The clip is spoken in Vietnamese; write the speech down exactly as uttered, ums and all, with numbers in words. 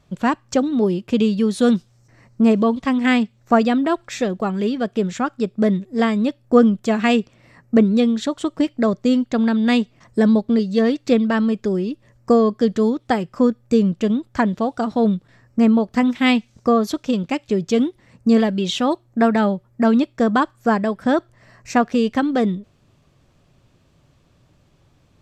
pháp chống muỗi khi đi du xuân. Ngày bốn tháng hai, Phó Giám đốc Sở Quản lý và Kiểm soát Dịch bệnh La Nhất Quân cho hay, bệnh nhân sốt xuất huyết đầu tiên trong năm nay là một nữ giới trên ba mươi tuổi. Cô cư trú tại khu Tiền Trấn, thành phố Cao Hùng. Ngày một tháng hai, cô xuất hiện các triệu chứng như là bị sốt, đau đầu, đau nhức cơ bắp và đau khớp. Sau khi khám bệnh,